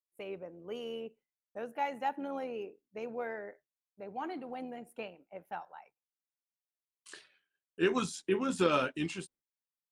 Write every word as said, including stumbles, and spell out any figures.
Saban Lee, those guys definitely, they were, they wanted to win this game, it felt like. It was, it was uh, interesting